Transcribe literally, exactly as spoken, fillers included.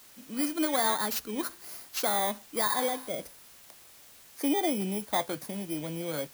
reasonably well at school. So, yeah, I liked it. So you had a unique opportunity when you were a